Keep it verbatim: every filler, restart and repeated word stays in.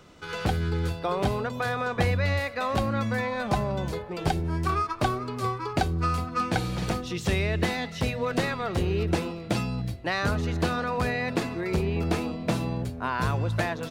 Gonna find my baby, gonna bring her home with me. She said that she would never leave me. Now she's gone away to grieve me. I was fast